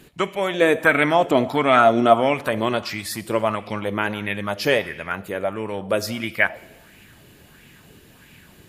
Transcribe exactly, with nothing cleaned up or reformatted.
Dopo il terremoto, ancora una volta i monaci si trovano con le mani nelle macerie davanti alla loro basilica